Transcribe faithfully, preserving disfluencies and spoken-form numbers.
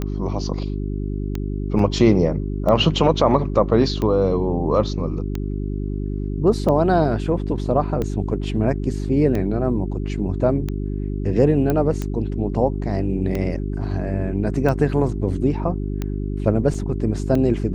في اللي حصل في الماتشين. يعني انا ما شفتش ماتش عامه بتاع باريس و... وارسنال ده. بص، هو انا شفته بصراحة بس ما كنتش مركز فيه لان انا ما كنتش مهتم، غير ان انا بس كنت متوقع ان ه- النتيجة هتخلص بفضيحة، فانا بس كنت مستني الفضيحة